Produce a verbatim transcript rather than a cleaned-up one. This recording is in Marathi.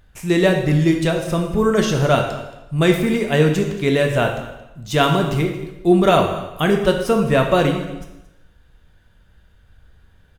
असलेल्या दिल्लीच्या संपूर्ण शहरात मैफिली आयोजित केल्या जात, ज्यामध्ये उमराव आणि तत्सम व्यापारी